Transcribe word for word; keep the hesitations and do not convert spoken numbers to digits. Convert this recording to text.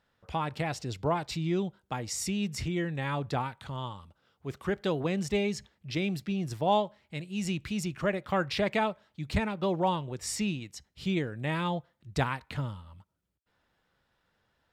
Podcast is brought to you by seeds here now dot com. With Crypto Wednesdays, James Bean's Vault, and easy peasy credit card checkout, you cannot go wrong with seeds here now dot com.